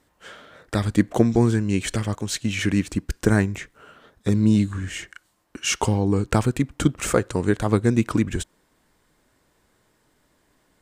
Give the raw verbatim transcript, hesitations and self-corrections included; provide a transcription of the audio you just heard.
Estava tipo com bons amigos, estava a conseguir gerir tipo treinos, amigos, escola, estava tipo tudo perfeito, estão a ver? Estava grande equilíbrio.